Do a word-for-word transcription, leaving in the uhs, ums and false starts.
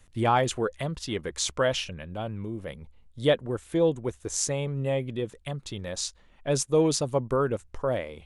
The eyes were empty of expression and unmoving, yet were filled with the same negative emptiness as those of a bird of prey.